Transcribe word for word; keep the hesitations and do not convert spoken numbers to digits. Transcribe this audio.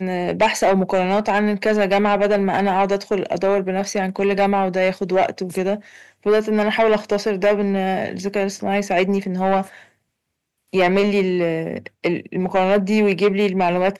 بحث او مقارنات عن كذا جامعة بدل ما انا اقعد ادخل ادور بنفسي عن كل جامعة وده ياخد وقت وكده. فبدأت ان انا احاول اختصر ده بان الذكاء الاصطناعي يساعدني في ان هو يعمل لي المقارنات دي ويجيب لي المعلومات